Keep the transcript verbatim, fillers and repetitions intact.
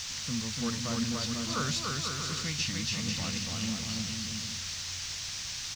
Symbol forty-five minutes first, which we choose on the body.